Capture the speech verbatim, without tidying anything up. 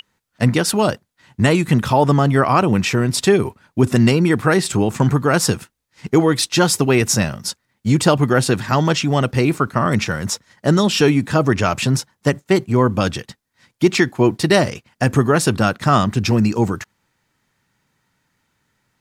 And guess what? Now you can call them on your auto insurance too with the Name Your Price tool from Progressive. It works just the way it sounds. You tell Progressive how much you want to pay for car insurance, and they'll show you coverage options that fit your budget. Get your quote today at progressive dot com to join the over